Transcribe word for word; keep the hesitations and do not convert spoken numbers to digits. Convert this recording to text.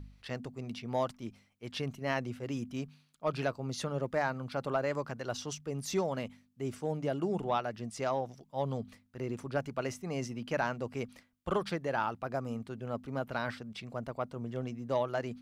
centoquindici morti e centinaia di feriti. Oggi la Commissione europea ha annunciato la revoca della sospensione dei fondi all'UNRWA, l'agenzia ONU per i rifugiati palestinesi, dichiarando che procederà al pagamento di una prima tranche di cinquantaquattro milioni di dollari